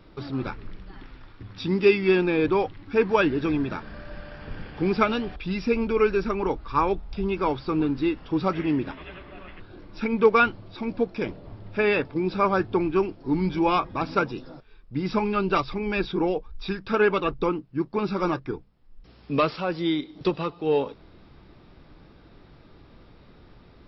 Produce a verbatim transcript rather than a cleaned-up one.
습니다. 징계위원회에도 회부할 예정입니다. 공사는 비생도를 대상으로 가혹행위가 없었는지 조사 중입니다. 생도 간 성폭행, 해외 봉사활동 중 음주와 마사지, 미성년자 성매수로 질타를 받았던 육군사관학교. 마사지도 받고